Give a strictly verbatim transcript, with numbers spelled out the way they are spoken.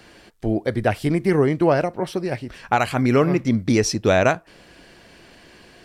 που επιταχύνει τη ροή του αέρα προς το διαχύτη. Άρα χαμηλώνει mm. την πίεση του αέρα.